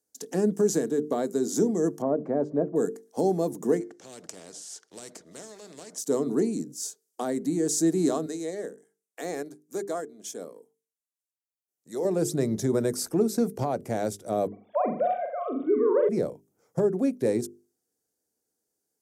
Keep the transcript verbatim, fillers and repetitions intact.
and presented by the Zoomer Podcast Network, home of great podcasts like Marilyn Lightstone Reads, Idea City on the Air, and The Garden Show. You're listening to an exclusive podcast of Radio, heard weekdays